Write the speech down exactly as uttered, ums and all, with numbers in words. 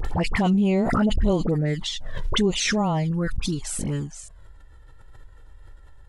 I come here on a pilgrimage to a shrine where peace is.